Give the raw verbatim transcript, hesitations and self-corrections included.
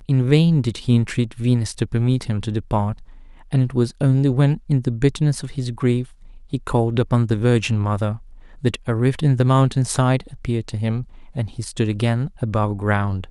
In vain did he entreat Venus to permit him to depart, and it was only when, in the bitterness of his grief, he called upon the Virgin Mother, that a rift in the mountain side appeared to him, and he stood again above ground.